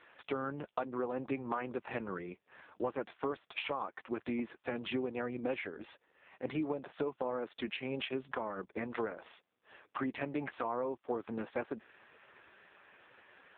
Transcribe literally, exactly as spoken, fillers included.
stern, unrelenting mind of Henry was at first shocked with these sanguinary measures, and he went so far as to change his garb and dress, pretending sorrow for the necessity